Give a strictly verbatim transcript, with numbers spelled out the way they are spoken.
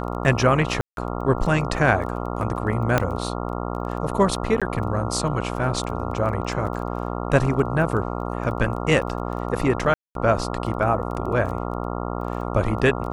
and Johnny Chuck were playing tag on the green meadows. Of course, Peter can run so much faster than Johnny Chuck that he would never have been it if he had tried his best to keep out of the way. But he didn't.